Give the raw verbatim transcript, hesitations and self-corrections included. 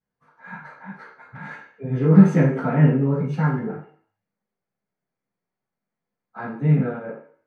对，如果选讨厌人多，可以下去了。啊，你这个